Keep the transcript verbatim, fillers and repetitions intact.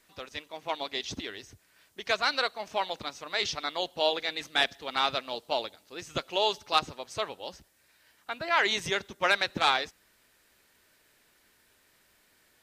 in conformal gauge theories, because under a conformal transformation, a null polygon is mapped to another null polygon. So this is a closed class of observables, and they are easier to parameterize